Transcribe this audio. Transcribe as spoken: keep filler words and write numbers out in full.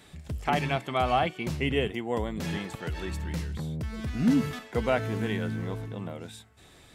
Tight enough to my liking. He did. He wore women's jeans for at least three years. Mm. Go back to the videos and you'll, you'll notice.